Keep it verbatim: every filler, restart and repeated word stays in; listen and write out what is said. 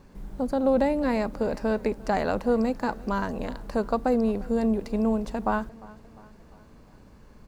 เราจะรู้ได้ไงอ่ะเผื่อเธอติดใจแล้วเธอไม่กลับมาอย่างเงี้ยเธอก็ไปมีเพื่อนอยู่ที่นู่นใช่ปะ